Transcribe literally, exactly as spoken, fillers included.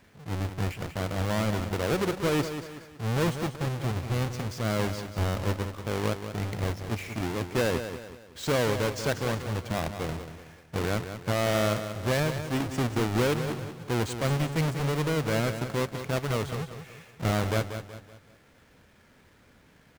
The information I found online is a bit all over the place. Most of them to enhancing size uh, over correcting as issue. Okay, so that second one from the top. There, there we are. Uh, that, the, so the red little spongy things in the middle there, that's the corpus cavernosum. Uh, that